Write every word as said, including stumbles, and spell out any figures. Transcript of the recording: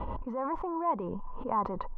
"Is everything ready?" he added,